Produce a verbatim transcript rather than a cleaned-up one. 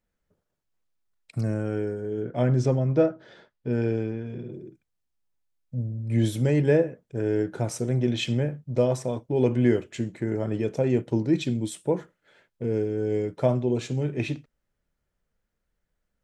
Eee, aynı zamanda eee, yüzmeyle eee, kasların gelişimi daha sağlıklı olabiliyor. Çünkü hani yatay yapıldığı için bu spor eee, kan dolaşımı eşit